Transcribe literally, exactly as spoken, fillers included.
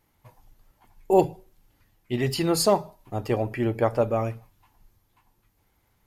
Oh ! il est innocent, interrompit le père Tabaret.